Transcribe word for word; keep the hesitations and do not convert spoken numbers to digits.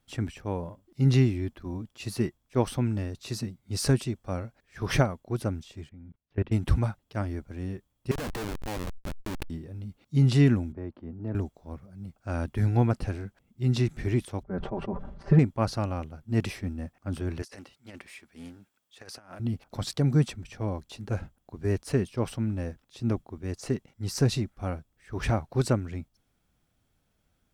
chimcho inji yudu chize joksomne chize isaji par shuksha guzam chiring derin tuma kyang yubari dira debi bolo ani inji lungbeki nelu kor ani duyngoma tar inji pyuri tsokwe tsokso sirin basalala nerishune anzo lesenti nyendu shubayin shesa ani konsikyamgui chimcho chinda gube tse joksomne chinda gube tse isaji par shuksha guzam ring